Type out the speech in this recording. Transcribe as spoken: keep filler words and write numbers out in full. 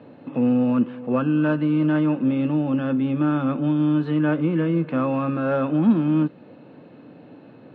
والذين يؤمنون بما أنزل إليك وما أنزل